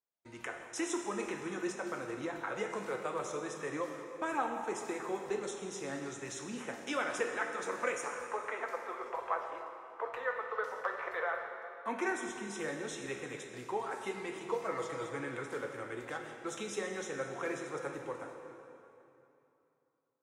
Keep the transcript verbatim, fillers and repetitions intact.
Se supone que el dueño de esta panadería había contratado a Soda Stereo para un festejo de los quince años de su hija. Iban a hacer el acto sorpresa. ¿Por qué yo no tuve papá así? ¿Por qué yo no tuve papá en general? Aunque eran sus quince años, y déjenme explico, aquí en México, para los que nos ven en el resto de Latinoamérica, los quince años en las mujeres es bastante importante.